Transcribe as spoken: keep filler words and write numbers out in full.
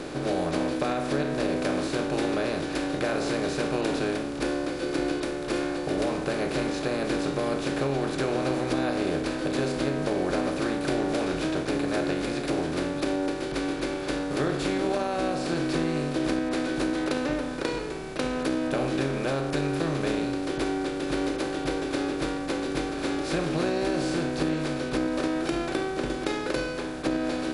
Born on a five-fret neck, I'm a simple man. I gotta sing a simple tune. One thing I can't stand, it's a bunch of chords going over my head. I just get bored. I'm a three-chord wonder, just a picking out the easy chord blues. Virtuosity don't do nothing for me. Simplicity